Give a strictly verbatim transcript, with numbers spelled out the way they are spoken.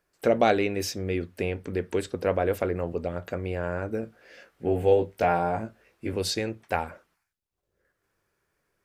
Trabalhei nesse meio tempo. Depois que eu trabalhei, eu falei: não, vou dar uma caminhada, vou voltar e vou sentar.